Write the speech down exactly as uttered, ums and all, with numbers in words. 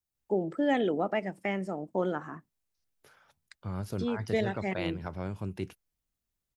กลุ่มเพื่อนหรือว่าไปกับแฟนสองคนเหรอคะอ๋อส่วนที่มากจะเที่ยวกับเวลาแพลนแฟนครับเพราะเป็นคนติด